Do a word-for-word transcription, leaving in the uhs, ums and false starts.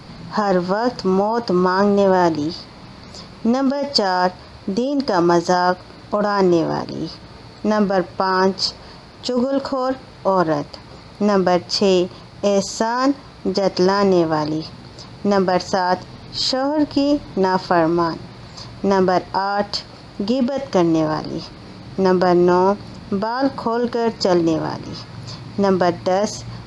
हर वक्त मौत मांगने वाली। नंबर चार, दीन का मजाक उड़ाने वाली। नंबर पाँच, चुगलखोर औरत। नंबर छः, एहसान जतलाने वाली। नंबर सात, शौहर की नाफरमान। नंबर आठ, गिबत करने वाली। नंबर नौ, बाल खोलकर चलने वाली। नंबर दस,